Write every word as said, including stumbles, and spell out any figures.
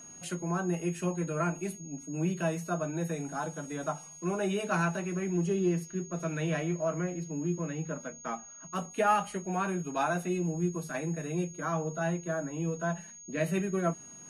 अक्षय कुमार ने एक शो के दौरान इस मूवी का हिस्सा बनने से इनकार कर दिया था। उन्होंने ये कहा था कि भाई मुझे ये स्क्रिप्ट पसंद नहीं आई और मैं इस मूवी को नहीं कर सकता। अब क्या अक्षय कुमार दोबारा से ये मूवी को साइन करेंगे, क्या होता है क्या नहीं होता है, जैसे भी कोई